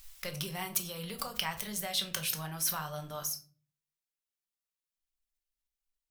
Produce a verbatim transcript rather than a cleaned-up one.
kad gyventi jai liko keturiasdešimt aštuonios valandos.